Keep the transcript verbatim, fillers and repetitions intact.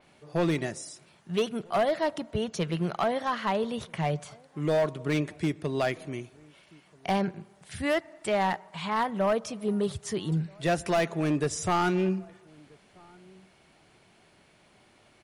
holiness. Wegen eurer Gebete, wegen eurer Heiligkeit. Lord, bring people like me. Ähm, führt der Herr Leute wie mich zu ihm. Just like when the sun